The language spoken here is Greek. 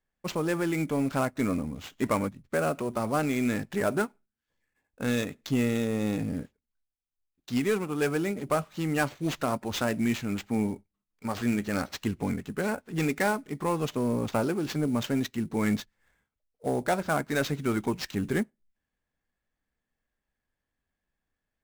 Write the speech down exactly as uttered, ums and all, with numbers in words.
στο leveling των χαρακτήρων όμως. Είπαμε ότι εκεί πέρα το ταβάνι είναι τριάντα ε, και κυρίως με το leveling υπάρχει μια φούστα από side missions που μας δίνουν και ένα skill point εκεί πέρα. Γενικά η πρόοδος στο, στα levels είναι που μας φαίνει skill points. Ο κάθε χαρακτήρας έχει το δικό του skill tree